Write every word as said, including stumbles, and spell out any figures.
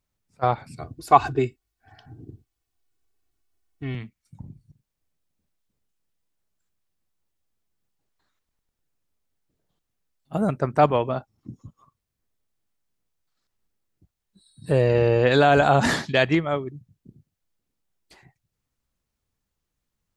صح صح صاحبي. امم. اه ده انت متابعه بقى. آه لا لا. ده قديم قوي.